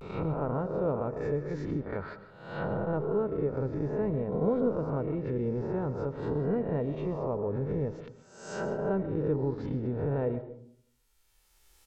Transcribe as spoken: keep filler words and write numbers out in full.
сорок скидках. На вкладке «Расписание» можно посмотреть время сеансов, узнать наличие свободных мест. Санкт-Петербургский дельфинарий.